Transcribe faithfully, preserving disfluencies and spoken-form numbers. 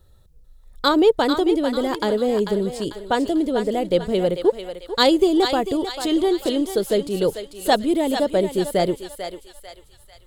ఆమె పంతొమ్మిది వందల అరవై ఐదు నుంచి పంతొమ్మిది వందల డబ్బై వరకు ఐదేళ్ల పాటు చిల్డ్రన్ ఫిల్మ్ సొసైటీలో సభ్యురాలిగా పనిచేశారు.